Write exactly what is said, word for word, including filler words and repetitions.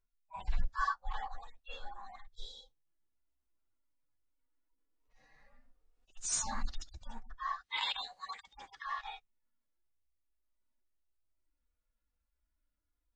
It's so much to think about, and I don't want to think about it.